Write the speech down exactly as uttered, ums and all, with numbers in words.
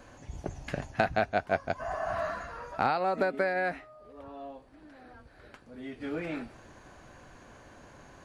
Halo Teteh. Hello. What are you doing?